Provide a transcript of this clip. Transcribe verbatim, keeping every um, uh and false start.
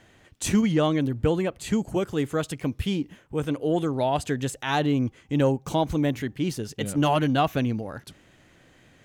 too young and they're building up too quickly for us to compete with an older roster just adding, you know, complementary pieces. It's yeah. not enough anymore.